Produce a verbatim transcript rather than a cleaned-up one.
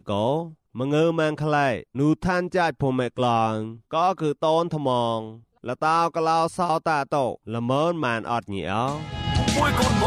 ก็มังเออมันคลายนูท่านจัดผมไม่กลางก็คือต้นทมองและตาวก็เล่าเศร้าตาโตละเมินมันอดเหนียว